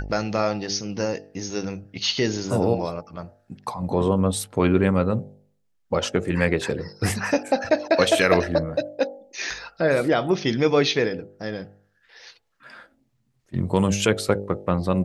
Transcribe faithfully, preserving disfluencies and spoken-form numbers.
Ben daha öncesinde izledim. İki kez izledim bu O arada ben. kanka, o zaman spoiler yemeden başka filme geçelim. Başlar bu filme. Aynen. Ya bu filmi boş verelim. Aynen. Film konuşacaksak bak, ben sana